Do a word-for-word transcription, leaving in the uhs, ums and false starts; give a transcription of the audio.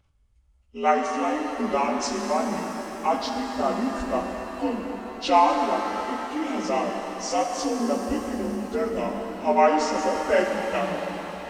Lifeline ਉਡਾਨ ਸੇਵਾ ਨੇ ਅੱਜ ਦੀ ਤਾਰੀਖ ਤੱਕ ਕੁੱਲ ਚਾਰ ਲੱਖ ਇੱਕੀ ਹਜ਼ਾਰ ਸੱਤ ਸੌ ਨੱਬੇ ਕਿਲੋਮੀਟਰ ਦਾ ਹਵਾਈ ਸਫ਼ਰ ਤੈਅ ਕੀਤਾ ਹੈ।